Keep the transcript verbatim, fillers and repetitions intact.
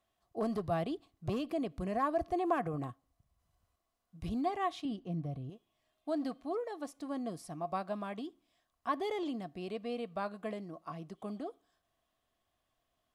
ಒಂದು ಬಾರಿ ಬೇಗನೆ ಪುನರಾವರ್ತನೆ ಮಾಡೋಣ. ಭಿನ್ನರಾಶಿ ಎಂದರೆ ಒಂದು ಪೂರ್ಣ ವಸ್ತುವನ್ನು ಸಮಭಾಗ ಮಾಡಿ ಅದರಲ್ಲಿನ ಬೇರೆ ಬೇರೆ ಭಾಗಗಳನ್ನು ಆಯ್ದುಕೊಂಡು